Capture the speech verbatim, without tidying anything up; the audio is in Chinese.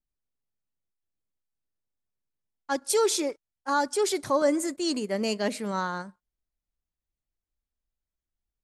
哦，就是哦，就是头文字 D 里的那个是吗？